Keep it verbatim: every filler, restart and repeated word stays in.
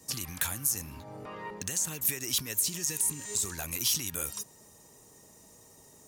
Leben keinen Sinn. Deshalb werde ich mir Ziele setzen, solange ich lebe.